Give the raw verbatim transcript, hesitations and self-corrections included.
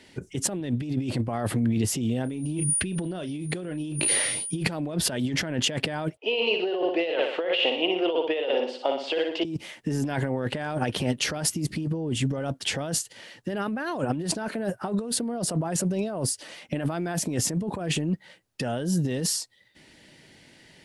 it's something B two B can borrow from B two C. I mean, you, people know you go to an e- e-com website, you're trying to check out any little bit of friction, any little bit of uncertainty. This is not going to work out. I can't trust these people, as you brought up the trust. Then I'm out. I'm just not going to, I'll go somewhere else. I'll buy something else. And if I'm asking a simple question, does this